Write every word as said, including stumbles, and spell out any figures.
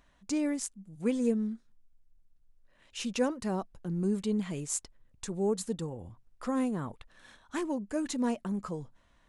Dearest William. She jumped up and moved in haste towards the door, crying out, I will go to my uncle.